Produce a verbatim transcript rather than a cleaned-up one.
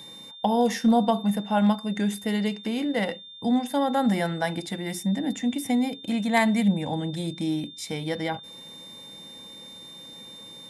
Aa, şuna bak, mesela parmakla göstererek değil de umursamadan da yanından geçebilirsin, değil mi? Çünkü seni ilgilendirmiyor onun giydiği şey ya da